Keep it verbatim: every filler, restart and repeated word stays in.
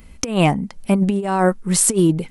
stand, and B R recede.